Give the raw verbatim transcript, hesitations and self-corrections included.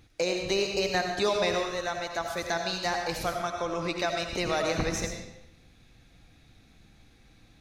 El de enantiómero de la metanfetamina es farmacológicamente varias veces